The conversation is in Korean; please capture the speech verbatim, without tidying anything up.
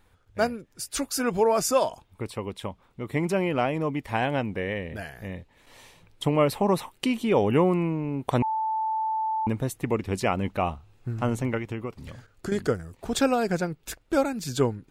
난 네. 스트록스를 보러 왔어. 그렇죠, 그렇죠. 굉장히 라인업이 다양한데 네. 네. 정말 서로 섞이기 어려운 관 있는 페스티벌이 되지 않을까 하는 음. 생각이 들거든요. 그러니까요. 코첼라의 가장 특별한 지점